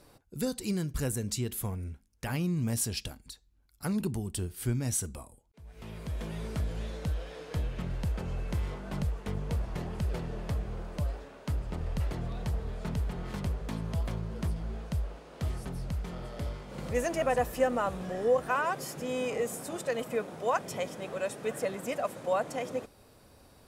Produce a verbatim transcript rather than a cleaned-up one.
Wird Ihnen präsentiert von Dein Messestand. Angebote für Messebau. Wir sind hier bei der Firma Morad, die ist zuständig für Bohrtechnik oder spezialisiert auf Bohrtechnik.